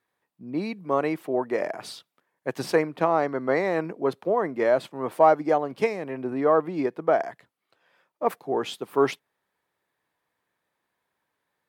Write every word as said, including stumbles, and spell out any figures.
need money for gas. At the same time, a man was pouring gas from a five-gallon can into the R V at the back. Of course, the first